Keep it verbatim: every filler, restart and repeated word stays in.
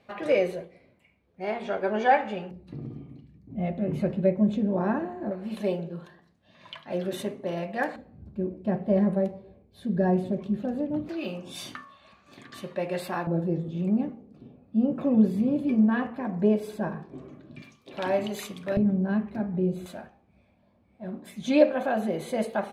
natureza, né? Joga no jardim. É, isso aqui vai continuar vivendo. Aí você pega, que a terra vai sugar isso aqui e fazer nutrientes. Você pega essa água verdinha, inclusive na cabeça. Faz esse banho na cabeça. É um dia para fazer, sexta-feira.